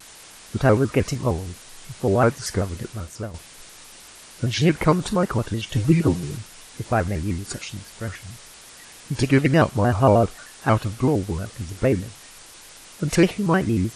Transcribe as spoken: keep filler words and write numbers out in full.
But I was getting old before I discovered it myself, and she had come to my cottage to wheedle me, if I may use such an expression, into giving up my hard, out-of-door work as a bailiff, and taking my ease